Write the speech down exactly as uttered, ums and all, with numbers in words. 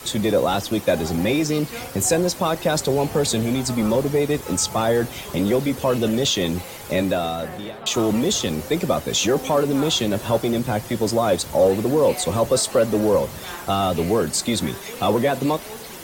who did it last week. That is amazing. And send this podcast to one person who needs to be motivated, inspired, and you'll be part of the mission and uh, the actual mission. Think about this. You're part of the mission of helping impact people's lives all over the world. So help us spread the world, uh, the word, excuse me. Uh, we're at the month.